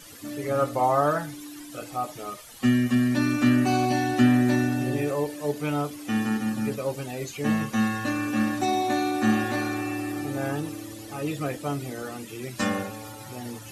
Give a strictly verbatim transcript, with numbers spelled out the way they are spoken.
So you got a bar, that top note. You need to open up, get the open A string. And then I use my thumb here on G. Then